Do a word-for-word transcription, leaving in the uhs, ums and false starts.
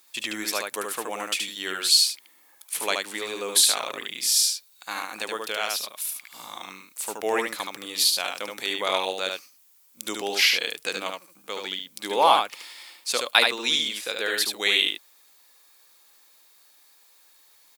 to do is like work for one or two years for like really low salaries, uh, and they work their ass off um, for boring companies that don't pay well, that do bullshit, that not really do a lot. So I believe that there is a way